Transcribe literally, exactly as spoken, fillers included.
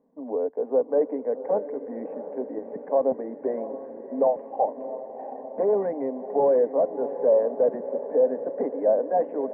Workers are making a contribution to the economy being not hot. Caring employers understand that it's a, and it's a pity. A national